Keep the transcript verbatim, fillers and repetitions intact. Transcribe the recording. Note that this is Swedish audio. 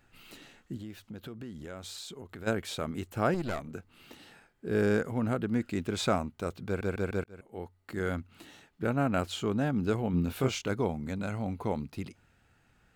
gift med Tobias och verksam i Thailand. Hon hade mycket intressant att berätta och bland annat så nämnde hon första gången när hon kom till